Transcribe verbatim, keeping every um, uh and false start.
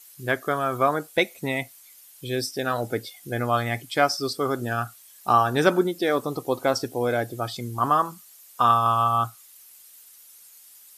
Ďakujeme veľmi pekne, že ste nám opäť venovali nejaký čas zo svojho dňa. A nezabudnite o tomto podcaste povedať vašim mamám a